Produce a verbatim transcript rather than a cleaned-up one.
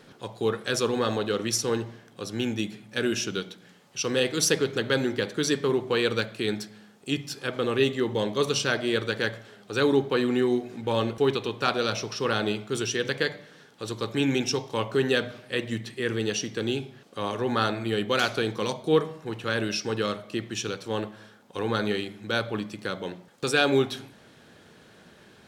akkor ez a román-magyar viszony az mindig erősödött. És amelyek összekötnek bennünket Közép-Európa érdekként, itt ebben a régióban gazdasági érdekek, az Európai Unióban folytatott tárgyalások soráni közös érdekek, azokat mind-mind sokkal könnyebb együtt érvényesíteni a romániai barátainkkal akkor, hogyha erős magyar képviselet van a romániai belpolitikában. Az elmúlt